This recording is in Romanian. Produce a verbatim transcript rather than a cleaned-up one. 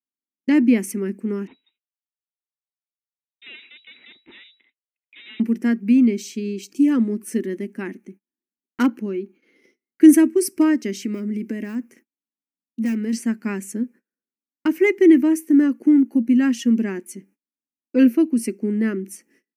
De-abia se mai cunoaște. Am purtat bine și știam o țără de carte. Apoi, când s-a pus pacea și m-am liberat, de-am mers acasă, aflai pe nevastă mea cu un copilaș în brațe. Îl făcuse cu un neamț,